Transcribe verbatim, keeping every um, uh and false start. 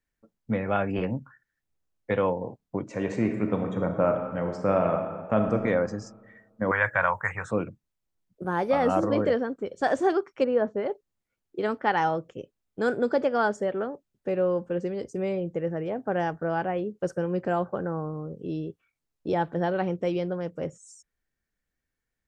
me va bien, pero pucha, yo sí disfruto mucho cantar. Me gusta tanto que a veces me voy a karaoke yo solo. Vaya, eso es muy Agarro y interesante. O sea, es algo que he querido hacer, ir a un karaoke. No, nunca he llegado a hacerlo, pero, pero sí me, sí me interesaría para probar ahí, pues con un micrófono y, y a pesar de la gente ahí viéndome, pues